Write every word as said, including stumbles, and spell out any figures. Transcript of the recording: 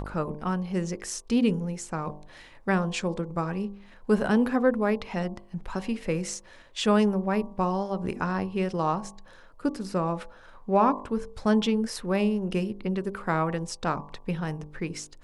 coat on his exceedingly stout, round-shouldered body, with uncovered white head and puffy face showing the white ball of the eye he had lost, Kutuzov walked with plunging, swaying gait into the crowd and stopped behind the priest.